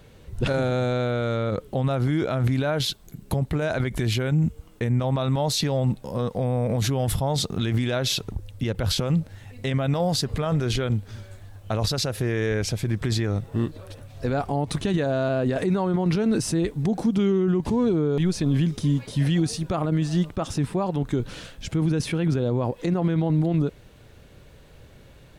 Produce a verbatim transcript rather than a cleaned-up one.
euh, on a vu un village complet avec des jeunes. Et normalement, si on, on, on joue en France, les villages, il n'y a personne. Et maintenant, c'est plein de jeunes. Alors ça, ça fait, ça fait du plaisir. Mm. Eh ben, en tout cas, il y a, y a énormément de jeunes. C'est beaucoup de locaux. Euh, Rio, c'est une ville qui, qui vit aussi par la musique, par ses foires. Donc, euh, je peux vous assurer que vous allez avoir énormément de monde.